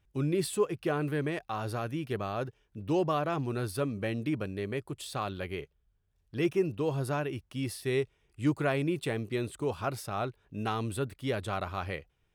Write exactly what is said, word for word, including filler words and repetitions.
انیس سو اکانوے میں آزادی کے بعد دوبارہ منظم بینڈی بننے میں کچھ سال لگے، لیکن دو ہزار اکیس سے یوکرائنی چیمپئنز کو ہر سال نامزد کیا جا رہا ہے۔